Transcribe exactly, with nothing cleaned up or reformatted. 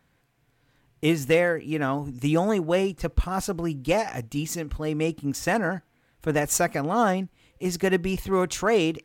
Is there, you know, the only way to possibly get a decent playmaking center for that second line is going to be through a trade